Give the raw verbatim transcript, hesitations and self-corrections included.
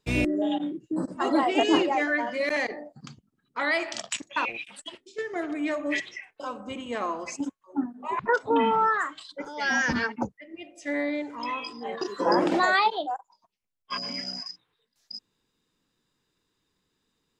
Okay, very good. All right. Now, Teacher Maria will show a video. So, let me turn off the light.